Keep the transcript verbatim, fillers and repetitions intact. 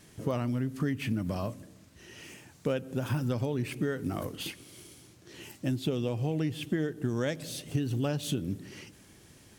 what I'm going to be preaching about, but the, the Holy Spirit knows. And so the Holy Spirit directs his lesson